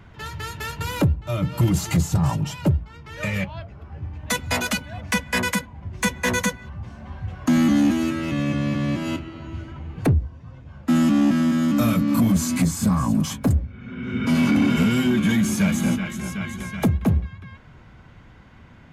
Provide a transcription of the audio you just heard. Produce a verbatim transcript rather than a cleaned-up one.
Acoustic Sound. É. Acoustic Sound. D J César.